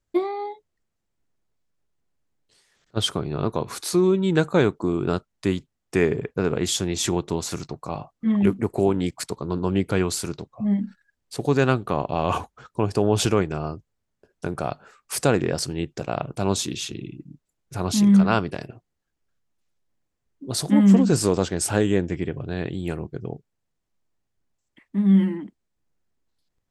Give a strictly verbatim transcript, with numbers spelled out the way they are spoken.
え確かにな。なんか普通に仲良くなっていって、例えば一緒に仕事をするとか、旅、うん、旅行に行くとかの、飲み会をするとか、うん、そこでなんか、あーこの人面白いな。なんか、二人で遊びに行ったら楽しいし、楽しいんかな、うん、みたいな。まあ、そこのプロセうん、スを確かに再現できればね、いいんやろうけど。うん。